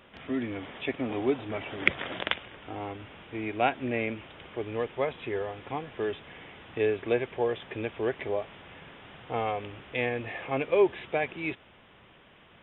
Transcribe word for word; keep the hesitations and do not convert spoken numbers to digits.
fruiting of chicken of the woods mushrooms. Um, the Latin name for the northwest here on conifers is Laetiporus conifericula. Um, and on oaks back east,